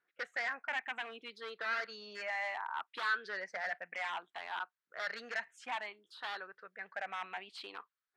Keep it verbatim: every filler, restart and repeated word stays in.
Che stai ancora a casa con i tuoi genitori e a piangere se hai la febbre alta e a e a ringraziare il cielo che tu abbia ancora mamma vicino.